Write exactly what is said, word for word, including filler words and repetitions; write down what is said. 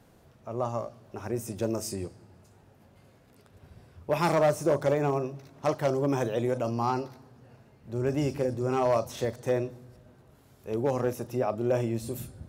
allaha naxariistii janno siiyo. waxaan rabaa sidoo kale inaan halkaan uga mahad celiyo dhammaan dowladihii kala duwanaa oo aad sheegteen ee ugu horeysay tii Cabdullaahi Yuusuf